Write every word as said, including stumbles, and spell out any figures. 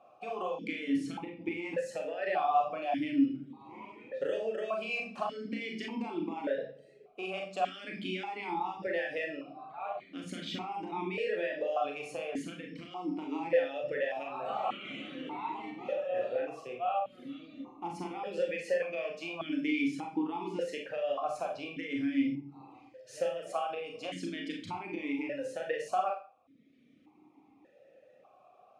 क्यों रोके सारे पीर सवारिया अपने हिन रोह रोही थलते जंगल पर यह चार कियारियां अपने हिन असा शाद अमीर वे बाल इसे सारे थाल तगारियां अपने हिन असा रमज विसरगा जीवन दी साकू रमज सिखा असा जींदे हैं स साडे जिस्म च ठर गए हैं साडे सा